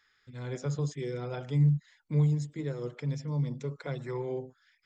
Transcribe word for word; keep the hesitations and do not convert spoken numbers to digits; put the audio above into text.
imaginar esa sociedad, alguien muy inspirador que en ese momento cayó